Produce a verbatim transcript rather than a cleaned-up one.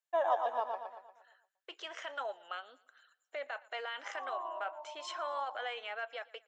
เดินออกไปทำไมไปกินขนมมั้งไปแบบไปร้านขนมแบบที่ชอบอะไรอย่างเงี้ยแบบอยากไป